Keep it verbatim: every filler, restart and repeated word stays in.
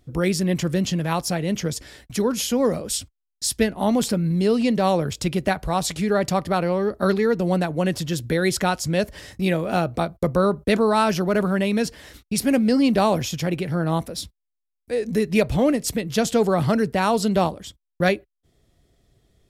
brazen intervention of outside interests. George Soros spent almost a million dollars to get that prosecutor I talked about earlier, the one that wanted to just bury Scott Smith, you know, uh, Biberaj or whatever her name is. He spent a million dollars to try to get her in office. The, the opponent spent just over one hundred thousand dollars, right?